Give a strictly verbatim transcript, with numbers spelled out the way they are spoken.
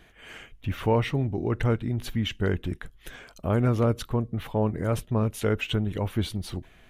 Die Forschung beurteilt ihn zwiespältig: Einerseits konnten Frauen erstmals selbstständig auf Wissen zugreifen.